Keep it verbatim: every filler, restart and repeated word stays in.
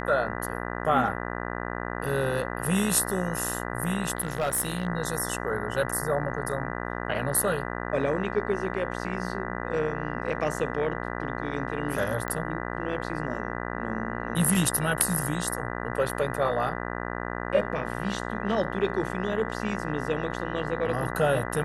Portanto, pá, uh, vistos, vistos, vacinas, essas coisas. É preciso alguma coisa? Pá, eu não sei. Olha, a única coisa que é preciso um, é passaporte, porque em termos certo. de não é preciso nada. Não, não... E visto, não é preciso visto? Depois para entrar lá? É pá, visto, na altura que eu fui não era preciso, mas é uma questão de nós agora... Ok, tem,